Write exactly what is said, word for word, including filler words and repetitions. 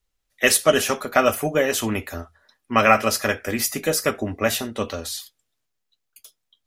És per això que cada fuga és única, malgrat les característiques que compleixen totes.